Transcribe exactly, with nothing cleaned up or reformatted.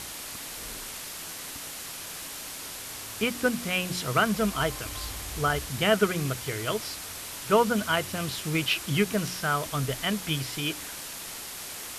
It contains random items like gathering materials, golden items which you can sell on the N P C,